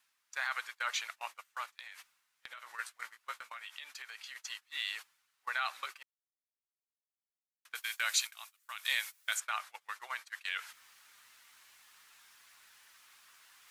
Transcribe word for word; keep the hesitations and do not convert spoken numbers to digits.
to have a deduction on the front end. In other words, when we put the money into the Q T P, we're not looking at the deduction on the front end. That's not what we're going to get.